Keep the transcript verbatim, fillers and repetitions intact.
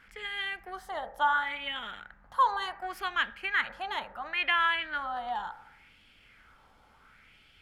เจ๊กูเสียใจอ่ะทำไมกูสมัครที่ไหนที่ไหนก็ไม่ได้เลยอ่ะ